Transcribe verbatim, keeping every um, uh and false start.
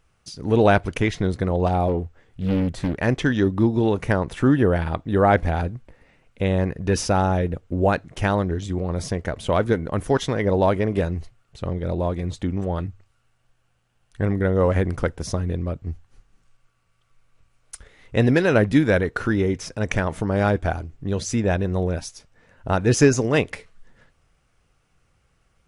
little application is going to allow you to enter your Google account through your app, your iPad, and decide what calendars you want to sync up. So I've got, unfortunately, I got to log in again. So I'm going to log in student one, and I'm going to go ahead and click the sign in button. And the minute I do that, it creates an account for my iPad. You'll see that in the list. Uh, this is a link.